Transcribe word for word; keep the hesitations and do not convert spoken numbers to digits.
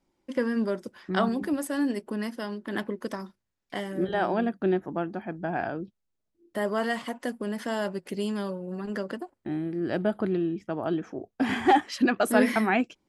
كمان برضو. او مم. ممكن مثلا الكنافة ممكن اكل قطعة. لا، ولا أم... الكنافة برضو أحبها قوي. طب ولا حتى كنافة بكريمة ومانجا وكده؟ ال- باكل الطبقة اللي فوق عشان أبقى صريحة معاكي.